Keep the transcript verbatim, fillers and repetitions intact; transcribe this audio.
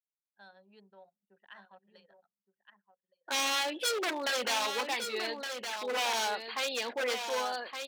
呃，运动就是爱好之类的呢？呃，运动类的，我感觉除了攀岩或者说